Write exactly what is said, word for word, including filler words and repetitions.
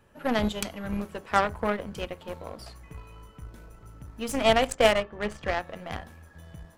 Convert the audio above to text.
engine and remove the power cord and data cables. Use an anti-static wrist strap and mat.